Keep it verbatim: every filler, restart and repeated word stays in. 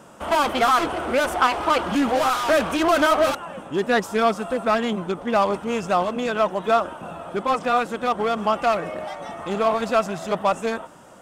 J'étais excellent sur toute la ligne depuis la reprise, la remise de la confiance. Je pense qu'il y a un problème mental. Il a réussi à se surpasser.